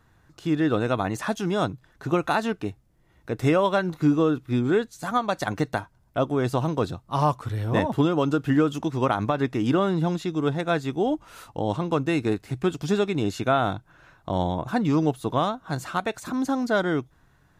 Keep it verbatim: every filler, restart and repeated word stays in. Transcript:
키를 너네가 많이 사주면 그걸 까줄게. 그러니까 되어간 그거를 상환받지 않겠다라고 해서 한 거죠. 아, 그래요? 네, 돈을 먼저 빌려주고 그걸 안 받을게. 이런 형식으로 해가지고 어, 한 건데 이게 대표 구체적인 예시가 어, 한 유흥업소가 한 사백삼 상자를